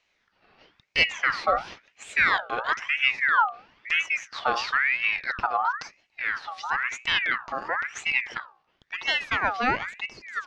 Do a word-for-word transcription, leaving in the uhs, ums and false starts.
Et ça chauffe, c'est euh, intelligent. La situation économique est suffisamment stable pour remplacer le train. Ok, ça revient à ce que tu disais